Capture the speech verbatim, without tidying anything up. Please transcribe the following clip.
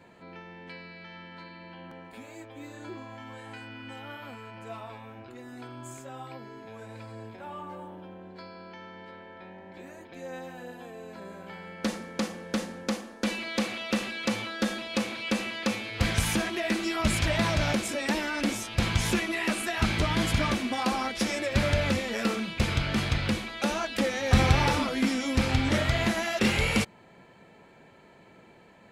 Keep you in the dark and so it all again.